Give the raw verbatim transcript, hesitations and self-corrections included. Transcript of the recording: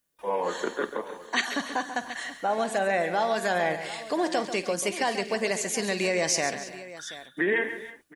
Oh, ¿qué te pasa? Vamos a ver, vamos a ver. ¿Cómo está usted, concejal, después de la sesión del día de ayer? Bien,